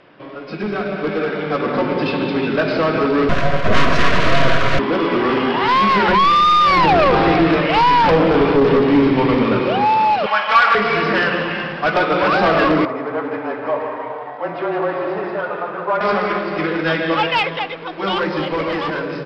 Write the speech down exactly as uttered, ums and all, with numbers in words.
And to do that, we're going to have a competition between the left side of the room and the middle of the room. So when Guy raises his hand, I'd like the left side of the room to give it everything they've got. When Johnny raises his hand, I'd like the right side of the room to give it everything they've got. Will raises both his hands.